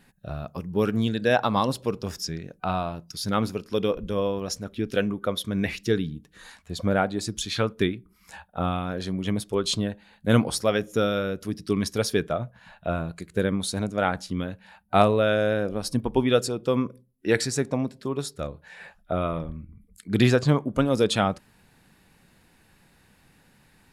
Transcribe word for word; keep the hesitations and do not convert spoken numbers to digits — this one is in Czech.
odborní lidé a málo sportovci a to se nám zvrtlo do, do vlastně takového trendu, kam jsme nechtěli jít. Takže jsme rádi, že jsi přišel ty a že můžeme společně nejenom oslavit tvůj titul mistra světa, ke kterému se hned vrátíme, ale vlastně popovídat si o tom, jak jsi se k tomu titulu dostal. Když začneme úplně od začátku,